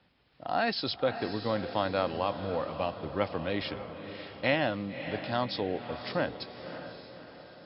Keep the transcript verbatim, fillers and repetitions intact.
I suspect that we're going to find out a lot more about the Reformation and the Council of Trent.